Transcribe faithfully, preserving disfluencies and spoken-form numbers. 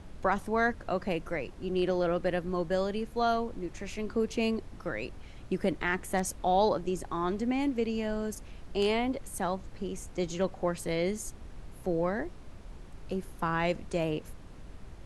Breath work, okay, great. You need a little bit of mobility flow, nutrition coaching, great. You can access all of these on-demand videos and self-paced digital courses for a five-day